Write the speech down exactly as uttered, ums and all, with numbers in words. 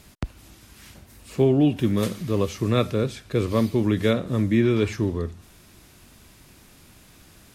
Fou l'última de les sonates que es van publicar en vida de Schubert.